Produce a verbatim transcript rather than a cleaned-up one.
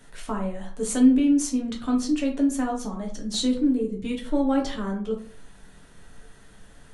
Fire. The sunbeams seemed to concentrate themselves on it, and certainly the beautiful white hand looked